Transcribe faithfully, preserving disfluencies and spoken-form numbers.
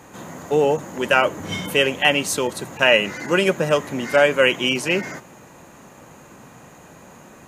or without feeling any sort of pain. Running up a hill can be very, very easy.